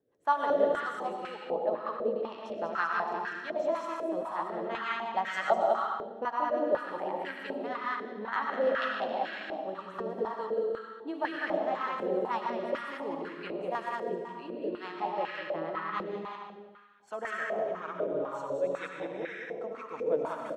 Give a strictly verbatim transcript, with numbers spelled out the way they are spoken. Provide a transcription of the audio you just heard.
Do lần lượt số của đồng học minh mẹ trên báo cáo và tiếp theo số tám lần này là số âm và qua những của cái Việt Nam mã V F với số tương tự. Như vậy cái này số này sẽ đủ điều kiện ra từ từ ngày hai mươi bảy tháng tám. Sau đây là hàm lượng số doanh nghiệp niêm yết công ty cổ phần